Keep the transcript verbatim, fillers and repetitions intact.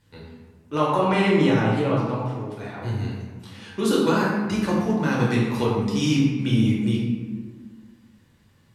เราก็ไม่ได้มีอะไรที่เราจะต้องพูดแล้วรู้สึกว่าที่เขาพูดมามันเป็นคนที่มีมี